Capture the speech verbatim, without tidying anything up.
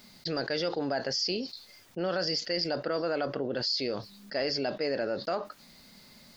que jo combat ací no resisteix la prova de la progressió, que és la pedra de toc